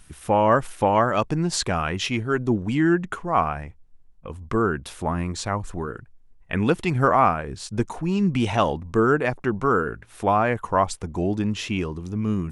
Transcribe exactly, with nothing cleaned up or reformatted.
Far, far up in the sky, she heard the weird cry of birds flying southward, and lifting her eyes, the queen beheld bird after bird fly across the golden shield of the moon.